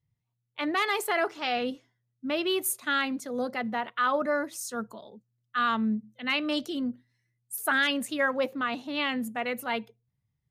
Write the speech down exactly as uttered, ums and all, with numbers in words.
And then I said, okay, maybe it's time to look at that outer circle. Um, and I'm making signs here with my hands, but it's like